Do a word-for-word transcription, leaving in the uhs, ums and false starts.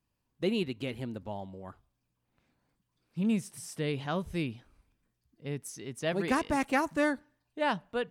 They need to get him the ball more. He needs to stay healthy. It's it's every. We got back out there. Yeah, but